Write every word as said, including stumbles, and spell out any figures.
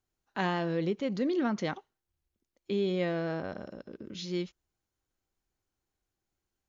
à euh, l'été deux mille vingt et un. Et euh, j'ai